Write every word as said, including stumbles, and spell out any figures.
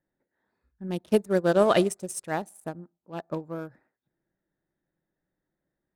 When my kids were little, I used to stress somewhat over